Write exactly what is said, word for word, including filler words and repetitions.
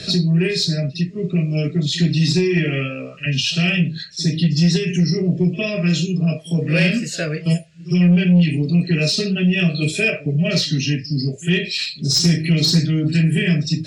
Si vous voulez, c'est un petit peu comme, comme ce que disait euh, Einstein, c'est qu'il disait toujours on ne peut pas résoudre un problème ouais, ça, oui. dans, dans le même niveau. Donc la seule manière de faire, pour moi, ce que j'ai toujours fait, c'est que c'est de, d'élever un petit peu